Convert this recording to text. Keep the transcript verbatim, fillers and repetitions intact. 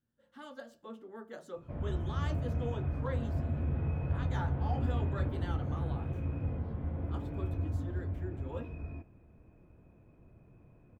How's that supposed to work out? So when life is going crazy, I got all hell breaking out in my life, I'm supposed to consider it pure joy?